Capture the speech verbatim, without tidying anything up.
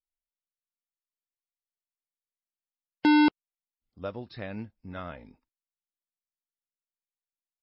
Level ten, nine.